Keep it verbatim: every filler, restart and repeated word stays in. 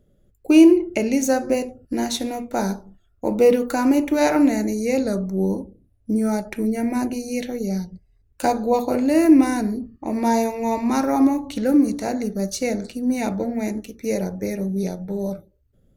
Queen Elizabeth National Park obedo ka ma itwero neno iye labwor nyo atunya ma giyito yat. Ka gwoko lee man omayo ngom ma romo kilomita alip acel ki mia abongwen ki pyera abiro wi aboro.